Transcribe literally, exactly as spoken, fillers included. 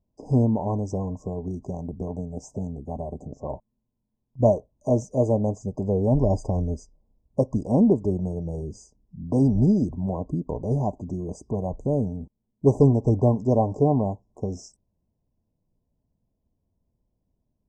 him on his own for a weekend building this thing that got out of control. But as as I mentioned at the very end last time, is at the end of Game of the Maze, they need more people. They have to do a split up thing. The thing that they don't get on camera, because